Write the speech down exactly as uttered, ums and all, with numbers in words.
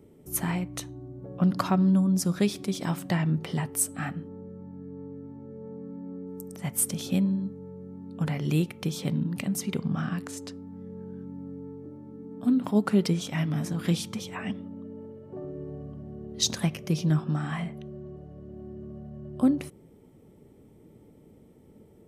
Zeit und komm nun so richtig auf deinem Platz an. Setz dich hin oder leg dich hin, ganz wie du magst, und ruckel dich einmal so richtig ein. Streck dich nochmal und